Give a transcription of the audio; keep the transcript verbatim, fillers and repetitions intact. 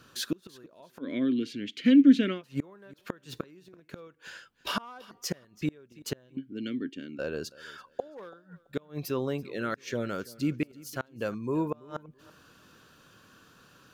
exclusively offer our listeners ten percent off your next purchase by using the code P O D ten, P O D ten, the number ten, that is, or going to the link in our show notes. D B, it's time to move on.